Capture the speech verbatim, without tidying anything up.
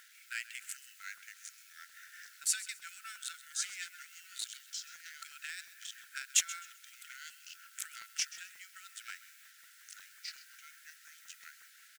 ninety-four. The second owners of Marie and Rose Godet and Charles Boudreau from New Brunswick.